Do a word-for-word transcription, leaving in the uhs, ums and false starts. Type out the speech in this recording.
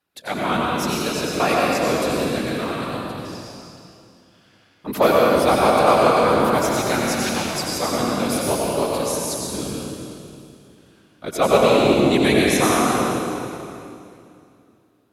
Da kann man ziehen, dass es bleiben sollte in der Gnade Gottes. Am folgenden Sabbat aber kam fast die ganze Stadt zusammen, das Wort Gottes zu hören. Als aber die Juden die Menge sahen,